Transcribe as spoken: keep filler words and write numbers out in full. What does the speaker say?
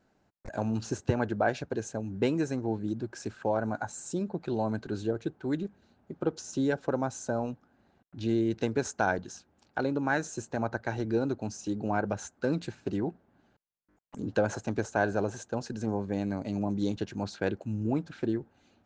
É um sistema de baixa pressão bem desenvolvido que se forma a cinco quilômetros de altitude e propicia a formação de tempestades. Além do mais, o sistema está carregando consigo um ar bastante frio, então essas tempestades elas estão se desenvolvendo em um ambiente atmosférico muito frio,